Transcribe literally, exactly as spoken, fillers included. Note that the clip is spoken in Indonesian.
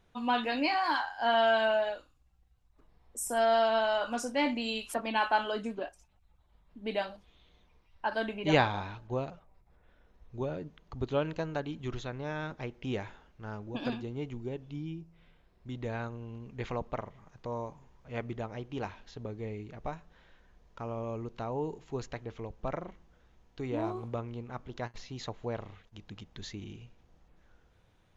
magangnya uh, se maksudnya di keminatan lo juga bidang atau di bidang apa? Iya, gua gua kebetulan kan tadi jurusannya I T ya. Nah, gua Mm-mm. kerjanya juga di bidang developer atau ya bidang I T lah sebagai apa? Kalau lu tahu full stack developer itu ya Oh, ngembangin aplikasi software gitu-gitu sih.